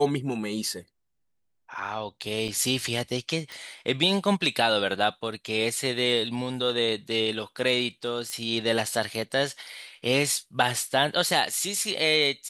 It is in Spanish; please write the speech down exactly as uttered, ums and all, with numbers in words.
yo mismo me hice. Ah, ok, sí, fíjate, es que es bien complicado, ¿verdad? Porque ese del mundo de, de los créditos y de las tarjetas es bastante, o sea, sí, sí, eh,